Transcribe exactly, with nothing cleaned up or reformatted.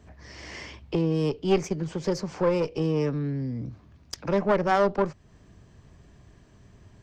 Eh, y el, el suceso fue eh, resguardado por